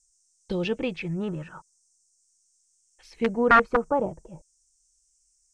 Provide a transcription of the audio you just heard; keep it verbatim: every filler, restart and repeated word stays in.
Тоже причин не вижу. С фигурой все в порядке.